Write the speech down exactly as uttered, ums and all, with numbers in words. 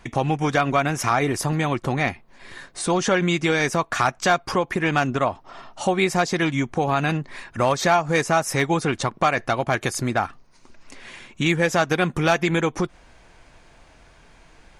법무부 장관은 사일 성명을 통해 소셜미디어에서 가짜 프로필을 만들어 허위 사실을 유포하는 러시아 회사 세 곳을 적발했다고 밝혔습니다. 이 회사들은 블라디미르 푸틴